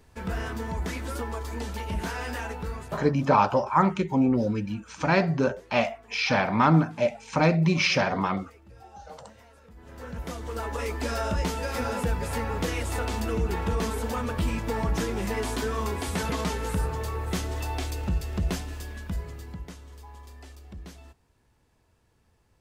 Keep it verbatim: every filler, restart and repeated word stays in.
Accreditato anche con i nomi di Fred E. Sherman e Freddie Sherman.